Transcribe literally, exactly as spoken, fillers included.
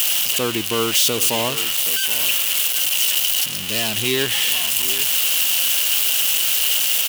thirty birds so far. And down here,